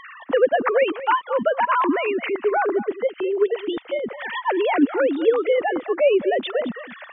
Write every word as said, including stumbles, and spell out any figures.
There was a great battle, but the Balmain surrounded the city with defeated, and the Emperor yielded and forgave Ledgwood.